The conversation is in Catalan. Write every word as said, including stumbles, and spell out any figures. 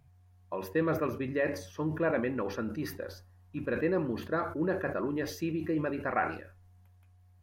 Els temes dels bitllets són clarament noucentistes i pretenen mostrar una Catalunya cívica i mediterrània.